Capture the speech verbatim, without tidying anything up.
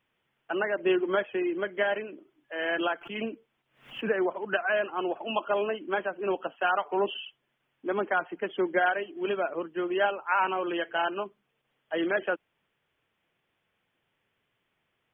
annaga dee meeshay ma gaarin laakiin sida ay wax u dhaceen aan wax u maqalnay meeshaas inuu khasaaro culus nimankaasi ka soo gaaray weliba horjoogayaal caan oo la yaqaano ay meeshaas